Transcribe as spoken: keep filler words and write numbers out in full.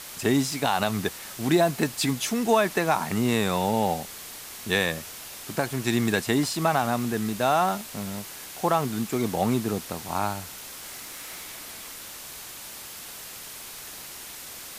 제이 씨가 안 하면 돼. 우리한테 지금 충고할 때가 아니에요. 예. 부탁 좀 드립니다. 제이 씨만 안 하면 됩니다. 어, 코랑 눈 쪽에 멍이 들었다고. 아.